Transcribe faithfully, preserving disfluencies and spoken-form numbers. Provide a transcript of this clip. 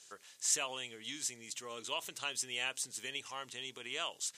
selling or using these drugs, oftentimes in the absence of any harm to anybody else.